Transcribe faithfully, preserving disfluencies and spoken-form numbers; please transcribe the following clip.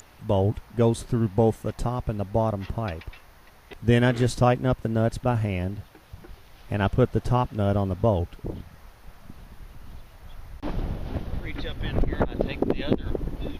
bolt goes through both the top and the bottom pipe. Then I just tighten up the nuts by hand, and I put the top nut on the bolt. Reach up in here and I take the other boot